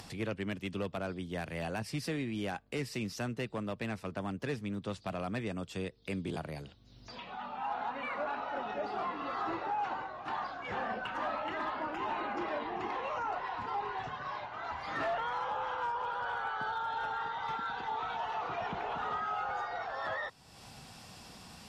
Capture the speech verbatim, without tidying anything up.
Consiguiera el primer título para el Villarreal. Así se vivía ese instante cuando apenas faltaban tres minutos para la medianoche en Villarreal.